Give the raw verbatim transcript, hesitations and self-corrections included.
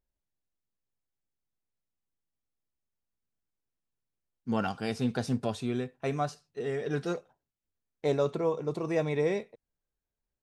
Bueno, que es casi imposible. Hay más. Eh, el otro, el otro, el otro día miré.